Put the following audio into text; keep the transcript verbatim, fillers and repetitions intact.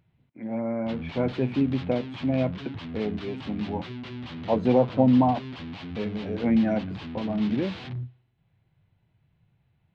Eee, felsefi bir tartışma yaptık, eee, biliyorsun bu hazıra konma, eee, ön yargısı falan gibi.